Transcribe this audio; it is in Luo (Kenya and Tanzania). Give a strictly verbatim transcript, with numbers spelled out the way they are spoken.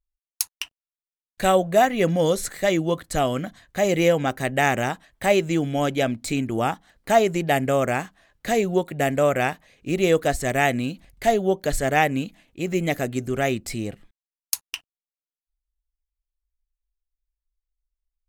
Kaw gari mos ka iwuok town, ka irieyo Makadara, ka idhi Umoja Mtindwa, ka idhi Dandora, ka iwuok Dandora, irieyo Kasarani, ka iwuok Kasarani, idhi nyaka Githurai Tir.